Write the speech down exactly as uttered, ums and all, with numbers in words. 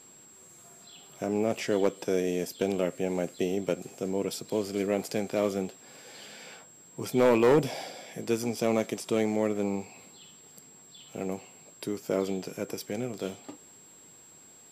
I'm not sure what the spindle R P M might be, but the motor supposedly runs ten thousand with no load. It doesn't sound like it's doing more than, I don't know, two thousand at the spindle. The